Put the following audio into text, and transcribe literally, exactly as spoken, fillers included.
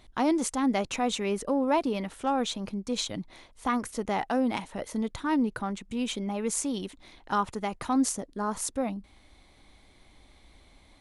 I understand their treasury is already in a flourishing condition thanks to their own efforts and a timely contribution they received after their concert last spring.